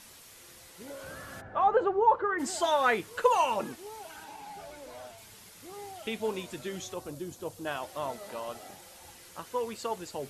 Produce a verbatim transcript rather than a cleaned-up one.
Oh, there's a walker inside! Come on! People need to do stuff and do stuff now. Oh, God. I thought we solved this whole